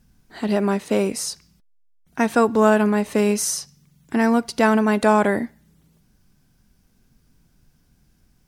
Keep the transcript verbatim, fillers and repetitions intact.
had hit my face. I felt blood on my face, and I looked down at my daughter.